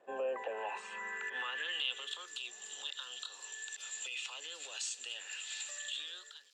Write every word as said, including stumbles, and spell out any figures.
Berderas. Mother never forgave my uncle. My father was there. Jiro